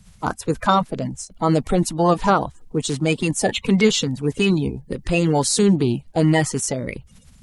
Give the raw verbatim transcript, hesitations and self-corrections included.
thoughts with confidence on the principle of health, which is making such conditions within you that pain will soon be unnecessary.